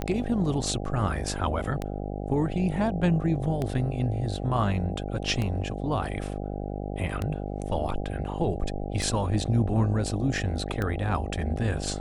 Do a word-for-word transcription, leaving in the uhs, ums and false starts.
gave him little surprise, however, for he had been revolving in his mind a change of life, and thought and hoped he saw his newborn resolutions carried out in this.